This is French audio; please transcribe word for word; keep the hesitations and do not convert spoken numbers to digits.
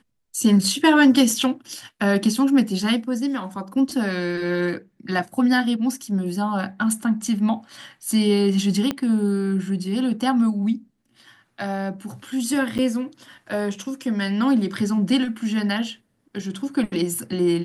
C'est une super bonne question. Euh, question que je m'étais jamais posée, mais en fin de compte, euh, la première réponse qui me vient euh, instinctivement, c'est, je dirais que je dirais le terme oui. Euh, pour plusieurs raisons. Euh, je trouve que maintenant, il est présent dès le plus jeune âge. Je trouve que les, les,